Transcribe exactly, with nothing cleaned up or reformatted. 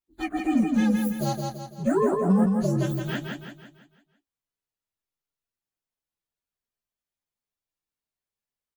たことに対してどう思っていますか？